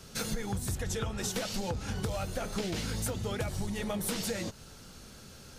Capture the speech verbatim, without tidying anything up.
by uzyskać zielone światło do ataku. Co do rapu nie mam złudzeń.